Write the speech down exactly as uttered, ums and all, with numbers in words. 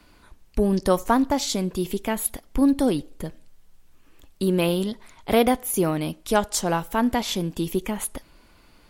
punto fantascientificast punto it, email redazione chiocciola fantascientificast